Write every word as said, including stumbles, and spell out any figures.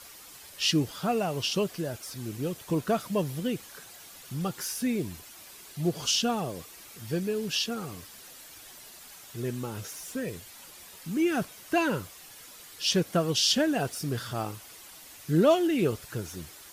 שאוכל להרשות לעצמי להיות כל כך מבריק, מקסים, מוכשר ומאושר. למעשה, מי אתה שתרשה לעצמך לא להיות כזה?